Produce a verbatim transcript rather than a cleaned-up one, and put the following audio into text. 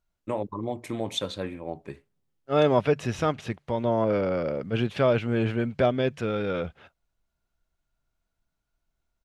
Normalement, tout le monde cherche à vivre en paix. Ouais, mais en fait, c'est simple, c'est que pendant. Euh, bah, je vais te faire, je vais, je vais me permettre. euh,